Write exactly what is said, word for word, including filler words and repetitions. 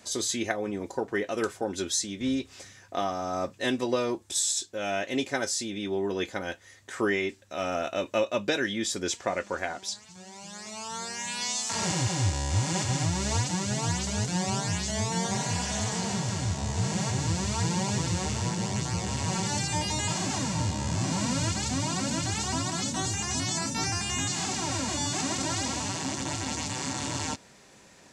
So see how when you incorporate other forms of C V, uh, envelopes, uh, any kind of C V will really kind of create uh, a, a better use of this product perhaps.